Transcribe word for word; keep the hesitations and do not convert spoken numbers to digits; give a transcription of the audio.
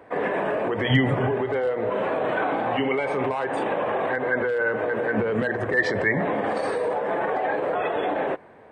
with the U, with the luminescent light and, and, the, and, and the magnification thing.